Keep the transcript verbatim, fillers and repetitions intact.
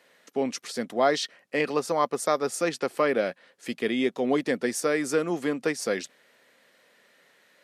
pontos percentuais em relação à passada sexta-feira. Ficaria com oitenta e seis a noventa e seis.